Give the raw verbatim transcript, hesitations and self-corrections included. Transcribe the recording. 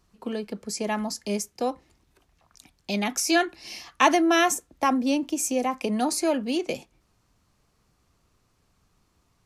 y que pusiéramos esto en acción. Además, también quisiera que no se olvide